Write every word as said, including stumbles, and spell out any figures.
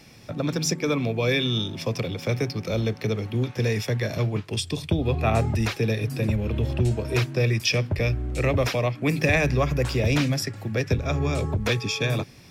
لما تمسك كده الموبايل الفترة اللي فاتت وتقلب كده بهدوء، تلاقي فجأة أول بوست خطوبة، تعدي تلاقي التاني برضه خطوبة، التالت شبكة، الرابع فرح، وانت قاعد لوحدك يا عيني ماسك كوباية القهوة أو كوباية الشاي